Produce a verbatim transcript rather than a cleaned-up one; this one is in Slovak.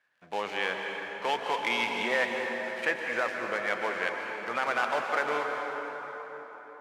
Božie, koľko ich je, všetky zasľúbenia Božie. To znamená odpredu